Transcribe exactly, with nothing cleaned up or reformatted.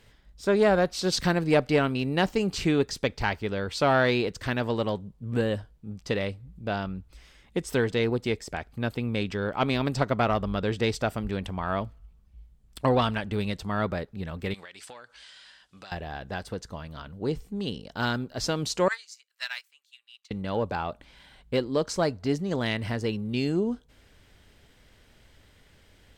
So yeah, that's just kind of the update on me. Nothing too spectacular. Sorry, it's kind of a little bleh today. Um, it's Thursday. What do you expect? Nothing major. I mean, I'm going to talk about all the Mother's Day stuff I'm doing tomorrow. Or well, I'm not doing it tomorrow, but, you know, getting ready for. But uh, that's what's going on with me. Um, some stories that I think you need to know about. It looks like Disneyland has a new